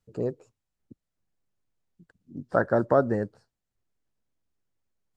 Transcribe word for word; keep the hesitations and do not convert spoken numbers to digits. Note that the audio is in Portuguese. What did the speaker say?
quente e tacar ele pra dentro.